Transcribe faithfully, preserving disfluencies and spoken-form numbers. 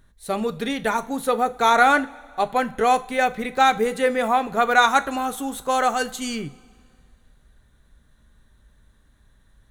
समुद्री डाकूसभक कारण अपन ट्रककेँ अफ्रीका भेजयमे हम घबराहट महसूस कऽ रहल छी।